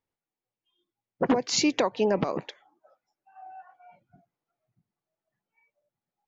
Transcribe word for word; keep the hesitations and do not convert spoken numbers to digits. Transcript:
What's she talking about?